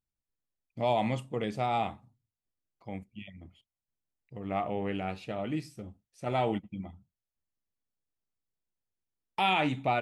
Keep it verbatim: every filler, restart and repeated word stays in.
No, vamos por esa A. Confiemos. Por la O el achado, listo. Esa es la última. Ay,